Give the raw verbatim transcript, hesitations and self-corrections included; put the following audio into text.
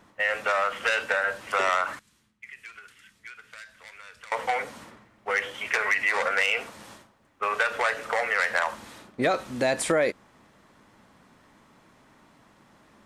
and uh, said that uh, you can do this good effect on the telephone where he can reveal a name. So that's why he's calling me right now. Yep, that's right.